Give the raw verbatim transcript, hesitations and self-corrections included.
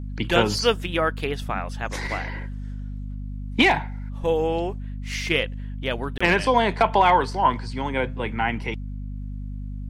Because... Does the V R case files have a plaque? Yeah. Oh, shit. Yeah, we're doing it. And it's it. only a couple hours long, because you only got, like, nine K.